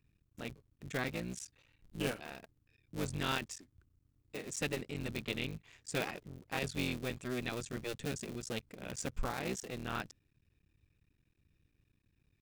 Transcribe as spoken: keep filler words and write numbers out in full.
like dragons. Yeah. Uh, was not said in, in the beginning. So as we went through and that was revealed to us, it was like a surprise and not